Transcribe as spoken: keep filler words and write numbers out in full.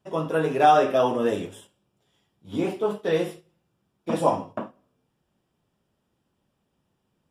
encontrar el grado de cada uno de ellos. Y estos tres, ¿qué son?